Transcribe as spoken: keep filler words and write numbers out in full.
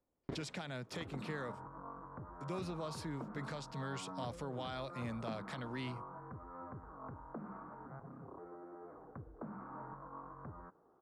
just kind of taking care of those of us who've been customers uh, for a while and uh, kind of re